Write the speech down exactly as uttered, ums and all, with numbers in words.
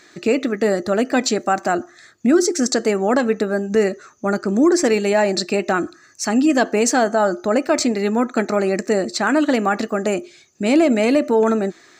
கேட்டுவிட்டு தொலைக்காட்சியை பார்த்தாள். மியூசிக் சிஸ்டத்தை ஓட விட்டு வந்து உனக்கு மூடு சரியில்லையா என்று கேட்டான். சங்கீதா பேசாததால் தொலைக்காட்சியின் ரிமோட் கண்ட்ரோலை எடுத்து சேனல்களை மாற்றிக்கொண்டே மேலே மேலே போகணும்